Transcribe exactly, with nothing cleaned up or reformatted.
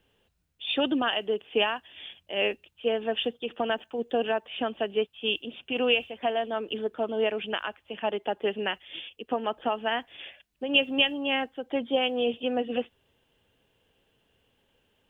siódma edycja, gdzie we wszystkich ponad półtora tysiąca dzieci inspiruje się Heleną i wykonuje różne akcje charytatywne i pomocowe. My niezmiennie co tydzień jeździmy z występami